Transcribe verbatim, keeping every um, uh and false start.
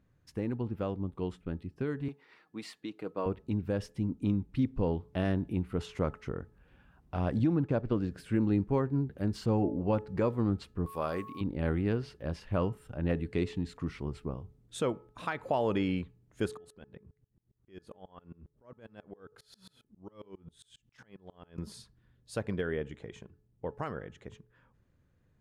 Sustainable Development Goals twenty thirty, we speak about investing in people and infrastructure. Uh, human capital is extremely important, and so what governments provide in areas as health and education is crucial as well. So high-quality fiscal spending is on broadband networks, roads, train lines, secondary education, or primary education.